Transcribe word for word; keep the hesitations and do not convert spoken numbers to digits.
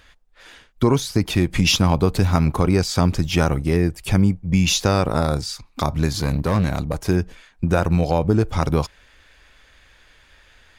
درسته که پیشنهادات همکاری از سمت جراید کمی بیشتر از قبل زندانه، البته در مقابل پرداخت